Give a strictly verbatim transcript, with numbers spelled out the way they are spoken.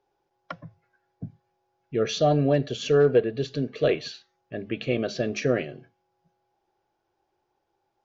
Your son went to serve at a distant place, and became a centurion.